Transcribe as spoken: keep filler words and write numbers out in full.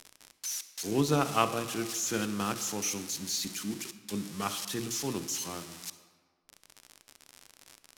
Rosa arbeitet für ein Marktforschungsinstitut und macht Telefonumfragen.